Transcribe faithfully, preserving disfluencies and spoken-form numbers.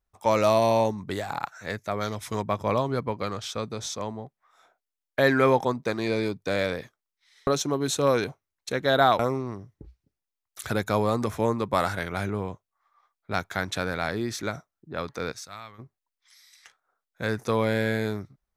Colombia. Esta vez nos fuimos para Colombia porque nosotros somos el nuevo contenido de ustedes. Próximo episodio. Check it out. Están recaudando fondos para arreglar las canchas de la isla. Ya ustedes saben. Esto es